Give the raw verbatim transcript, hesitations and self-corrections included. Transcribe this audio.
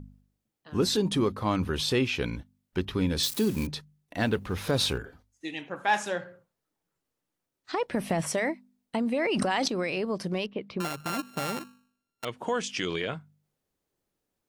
Listen to a conversation between a student and a professor. Student professor. Hi, Professor. I'm very glad you were able to make it to my concert. Of course, Julia.